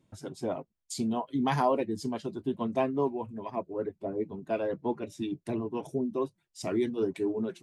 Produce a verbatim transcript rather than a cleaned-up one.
O sea, si no, y más ahora que encima yo te estoy contando, vos no vas a poder estar ahí con cara de póker si están los dos juntos, sabiendo de que uno